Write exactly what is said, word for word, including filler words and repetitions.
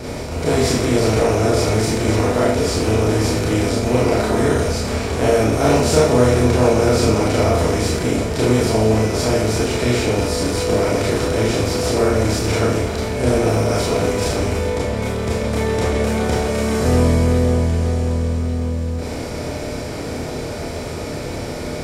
A C P isn't done this, and A C P is my practice, and A C P is what my career is. And I don't separate internal medicine, my job, from A C P. To me, it's all one and the same. It's education, it's, it's providing care for patients, it's learning, it's the journey, and uh, that's what it means to me.